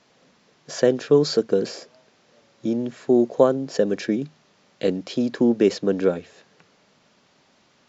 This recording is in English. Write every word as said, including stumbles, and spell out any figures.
Central Circus Yin Foh Kuan Cemetery and T two Basement Drive